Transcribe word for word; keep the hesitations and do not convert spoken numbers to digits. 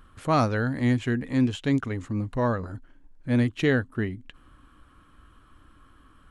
Father answered indistinctly from the parlor, and a chair creaked.